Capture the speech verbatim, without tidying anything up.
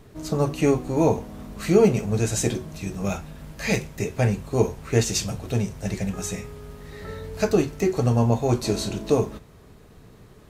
その記憶を不用意に思い出させるっていうのは、かえってパニックを増やしてしまうことになりかねません。かといってこのまま放置をすると、